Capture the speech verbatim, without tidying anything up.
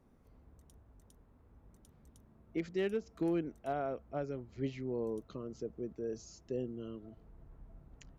If they're just going uh, as a visual concept with this, then um,